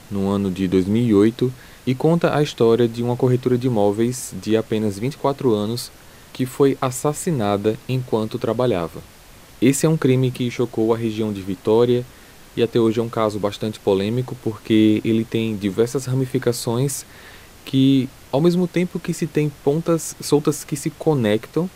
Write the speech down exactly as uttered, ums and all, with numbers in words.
no ano de dois mil e oito e conta a história de uma corretora de imóveis de apenas vinte e quatro anos que foi assassinada enquanto trabalhava. Esse é um crime que chocou a região de Vitória e até hoje é um caso bastante polêmico porque ele tem diversas ramificações que, ao mesmo tempo que se tem pontas soltas que se conectam,